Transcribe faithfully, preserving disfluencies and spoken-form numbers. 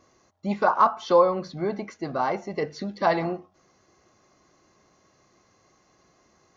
Die verabscheuungswürdigste Weise der Zuteilung